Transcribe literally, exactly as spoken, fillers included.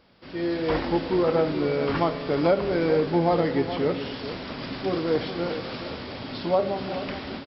E, koku veren e, maddeler e, buhara geçiyor. Burada işte su var mı?